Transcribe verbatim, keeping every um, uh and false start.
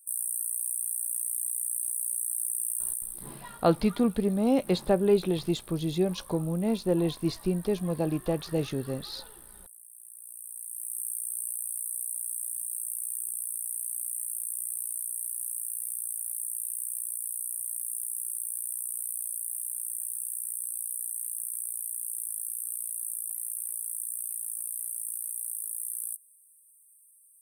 El títol primer estableix les disposicions comunes de les distintes modalitats d'ajudes.